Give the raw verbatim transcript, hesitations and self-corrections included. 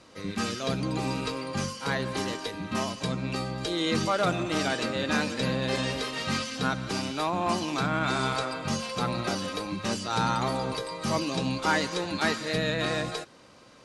ได้ล้นไอ้ที่ได้เป็นพ่อคนอีกบ่ดนนี่ละเด้นางเด้หักน้องมาตั้งแต่หนุ่มแต่สาวความหนุ่มไอ้ทุ่มไอ้เท